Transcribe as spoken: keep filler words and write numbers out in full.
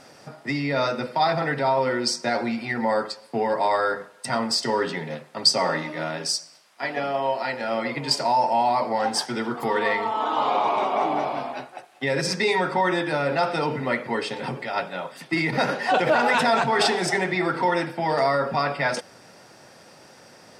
The uh, the five hundred dollars that we earmarked for our town storage unit. I'm sorry, you guys. I know, I know. You can just all awe at once for the recording. Yeah, this is being recorded, uh, not the open mic portion. Oh, God, no. The, uh, the Friendly Town portion is going to be recorded for our podcast.